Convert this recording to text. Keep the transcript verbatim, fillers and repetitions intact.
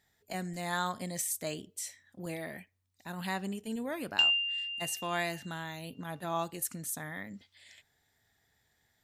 am now in a state where I don't have anything to worry about as far as my, my dog is concerned.